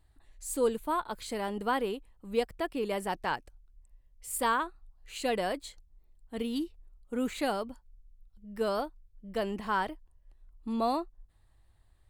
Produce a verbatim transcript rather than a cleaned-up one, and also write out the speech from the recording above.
sol-fa अक्षरांद्वारे व्यक्त केल्या जातात, सा षडज, री ऋषभ, ग गंधार, म